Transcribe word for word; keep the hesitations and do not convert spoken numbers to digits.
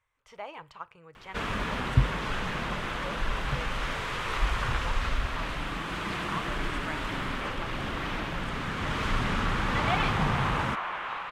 Today I'm talking with Jennifer.